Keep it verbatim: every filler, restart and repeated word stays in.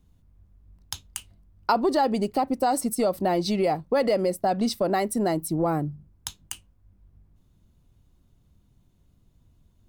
Abuja be the capital city of Nigeria, wey dem establish for nineteen ninety-one.